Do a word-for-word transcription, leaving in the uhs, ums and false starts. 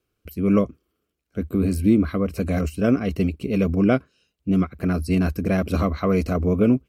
بزيبلو ركب حزبي محبر تغاير السودان ايتم كيله بولا نمعكنات زينات تግራይ بزهاب حواليتا بوغنو